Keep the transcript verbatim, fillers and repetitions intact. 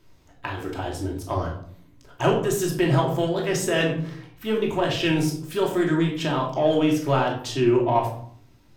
advertisements on. I hope this has been helpful. Like I said, if you have any questions, feel free to reach out. Always glad to offer